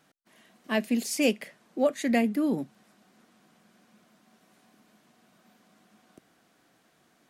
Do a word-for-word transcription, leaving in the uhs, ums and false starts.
I feel sick. What should I do?